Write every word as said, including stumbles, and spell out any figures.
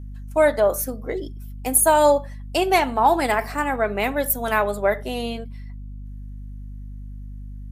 for adults who grieve. And so in that moment, I kind of remembered to when I was working